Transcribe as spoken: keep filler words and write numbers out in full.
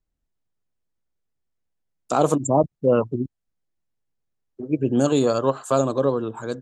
انت عارف ان ساعات بيجي في دماغي اروح فعلا اجرب الحاجات